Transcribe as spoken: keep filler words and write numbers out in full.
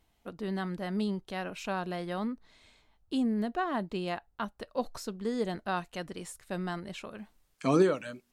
Du nämnde minkar och sjölejon. Innebär det att det också blir en ökad risk för människor? Ja, det gör det.